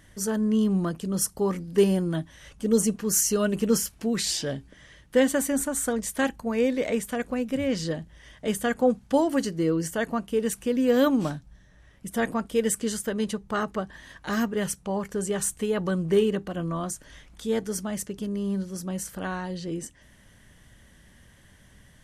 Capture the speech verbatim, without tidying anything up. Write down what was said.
nos anima, que nos coordena, que nos impulsiona, que nos puxa. Então, essa sensação de estar com Ele é estar com a igreja, é estar com o povo de Deus, estar com aqueles que Ele ama, estar com aqueles que justamente o Papa abre as portas e hasteia a bandeira para nós, que é dos mais pequeninos, dos mais frágeis.